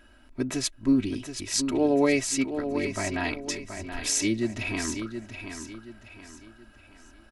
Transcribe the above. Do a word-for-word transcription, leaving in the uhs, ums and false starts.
With this booty, he stole away secretly by night, and proceeded to Hamburg.